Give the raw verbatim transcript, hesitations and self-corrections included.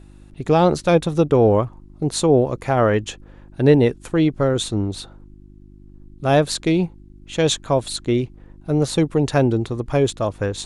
He glanced out of the door and saw a carriage, and in it three persons: Laevsky, Sheshkovsky, and the superintendent of the post office.